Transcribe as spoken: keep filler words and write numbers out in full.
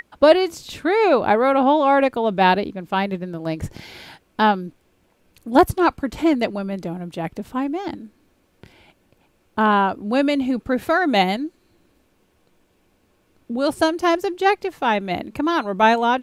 But it's true. I wrote a whole article about it. You can find it in the links. Um, let's not pretend that women don't objectify men. Uh, women who prefer men will sometimes objectify men. Come on, we're biologically